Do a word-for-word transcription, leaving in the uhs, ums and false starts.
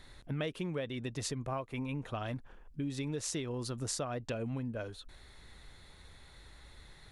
and making ready the disembarking incline, losing the seals of the side dome windows.